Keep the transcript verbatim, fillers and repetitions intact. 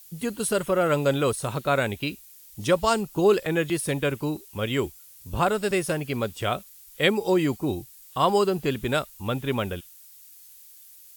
విద్యుత్తు సరఫరా రంగంలో సహకారానికి జపాన్ కోల్ ఎనర్జీ సెంటర్కు మరియు భారతదేశానికి మధ్య ఎంఒయుకు ఆమోదం తెలిపిన మంత్రిమండలి